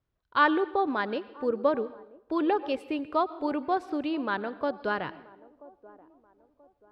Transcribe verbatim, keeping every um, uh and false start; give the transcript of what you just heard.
ଆଲୁପମାନେ ପୂର୍ବରୁ ପୁଲକେଶୀଙ୍କ ପୂର୍ବସୂରୀମାନଙ୍କ ଦ୍ୱାରା